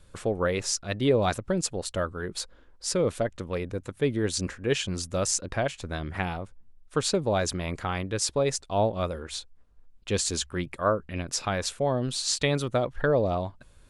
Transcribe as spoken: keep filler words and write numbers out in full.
full race idealize the principal star groups so effectively that the figures and traditions thus attached to them have, for civilized mankind, displaced all others. Just as Greek art in its highest forms stands without parallel